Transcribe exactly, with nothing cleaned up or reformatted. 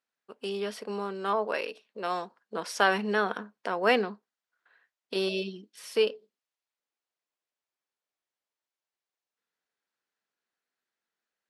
Y yo así como: "No, güey, no, no sabes nada, está bueno". Y sí,